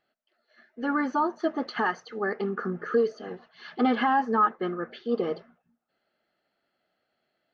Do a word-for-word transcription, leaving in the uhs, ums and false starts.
The results of the test were inconclusive, and it has not been repeated.